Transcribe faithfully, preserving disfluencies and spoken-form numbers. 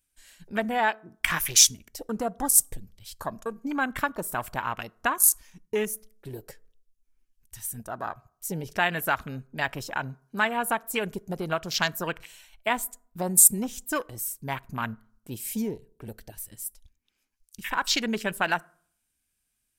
Wenn der Kaffee schmeckt und der Bus pünktlich kommt und niemand krank ist auf der Arbeit, das ist Glück. Das sind aber ziemlich kleine Sachen, merke ich an. Naja, sagt sie und gibt mir den Lottoschein zurück. Erst wenn es nicht so ist, merkt man, wie viel Glück das ist. Ich verabschiede mich und verlasse